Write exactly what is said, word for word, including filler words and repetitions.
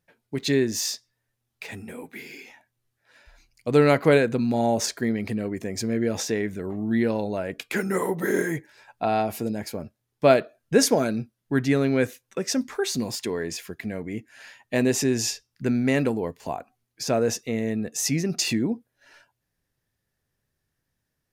which is Kenobi. Although they're not quite at the mall screaming Kenobi thing, so maybe I'll save the real like Kenobi uh, for the next one. But this one, we're dealing with like some personal stories for Kenobi, and this is the Mandalore plot. We saw this in season two.